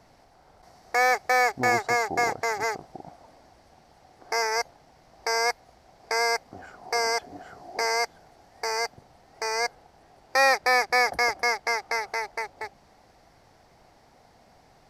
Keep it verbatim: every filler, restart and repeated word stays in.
Много светло, очень светло. Не шевелись, не шевелись.